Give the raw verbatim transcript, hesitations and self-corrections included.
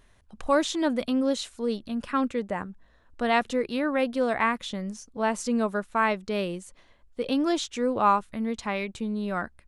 A portion of the English fleet encountered them, but after irregular actions, lasting over five days, the English drew off and retired to New York.